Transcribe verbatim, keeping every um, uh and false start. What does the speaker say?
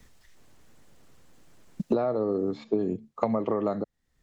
Claro, sí, como el Roland